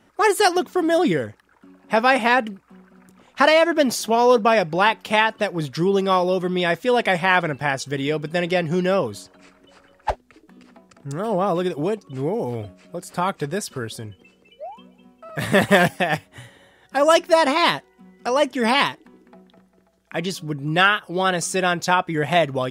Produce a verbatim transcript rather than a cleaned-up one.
Why does that look familiar? Have I had... Had I ever been swallowed by a black cat that was drooling all over me? I feel like I have in a past video, but then again, who knows? Oh, wow, look at that. What? Whoa. Let's talk to this person. I like that hat. I like your hat. I just would not want to sit on top of your head while